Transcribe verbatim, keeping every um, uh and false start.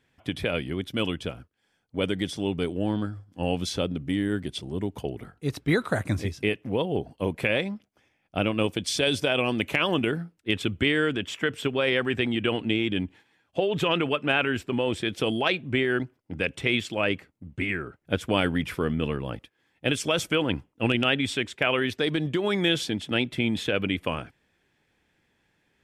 to tell you. It's Miller time. Weather gets a little bit warmer. All of a sudden, the beer gets a little colder. It's beer cracking season. It, it whoa, okay. I don't know if it says that on the calendar. It's a beer that strips away everything you don't need and holds on to what matters the most. It's a light beer that tastes like beer. That's why I reach for a Miller Lite. And it's less filling, only ninety-six calories. They've been doing this since nineteen seventy-five.